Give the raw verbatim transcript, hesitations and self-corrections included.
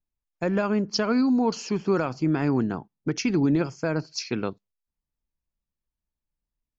Ala i netta iwumi ur ssutureɣ timɛiwna, mačči d win iɣef ara tettekleḍ.